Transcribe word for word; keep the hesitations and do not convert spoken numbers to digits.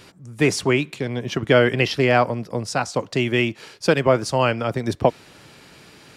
this week, and it should go initially out on, on SaaStock T V. Certainly by the time I think this pop